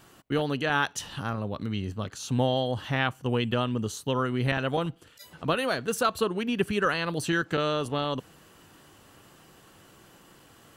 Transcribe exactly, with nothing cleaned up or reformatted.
We only got, I don't know what, maybe like small half the way done with the slurry we had, everyone. But anyway, this episode, we need to feed our animals here because, well, the